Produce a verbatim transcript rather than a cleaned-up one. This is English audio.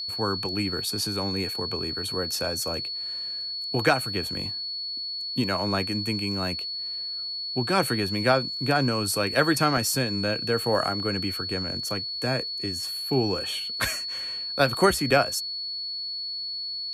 if we're believers, this is only if we're believers, where it says like, well, God forgives me, you know, and like, and thinking like, well, God forgives me. God, God knows like every time I sin that therefore I'm going to be forgiven. It's like, that is foolish. Of course he does.